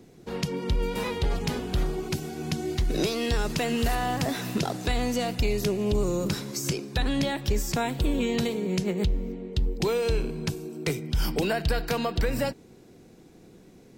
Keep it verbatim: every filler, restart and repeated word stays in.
Minapenda mapenzi ya kizungu, sipendi ya Kiswahili. We, eh, unataka mapenzi ya